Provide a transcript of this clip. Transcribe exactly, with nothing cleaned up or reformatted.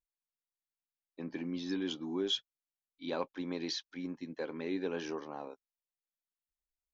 Entremig de les dues hi ha el primer esprint intermedi de la jornada.